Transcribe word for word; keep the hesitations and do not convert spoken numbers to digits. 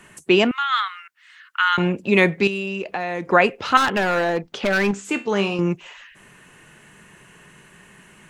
be a mum, um, you know, be a great partner, a caring sibling.